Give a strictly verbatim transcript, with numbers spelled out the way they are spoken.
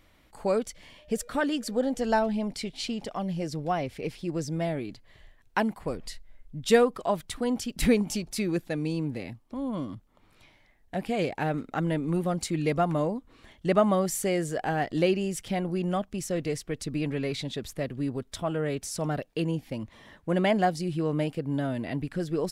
Quote, his colleagues wouldn't allow him to cheat on his wife if he was married. Unquote. Joke of twenty twenty-two with the meme there. Hmm. Okay, um, I'm going to move on to Leba Mo. Leba Mo says, uh, ladies, can we not be so desperate to be in relationships that we would tolerate somar anything? When a man loves you, he will make it known. And because we also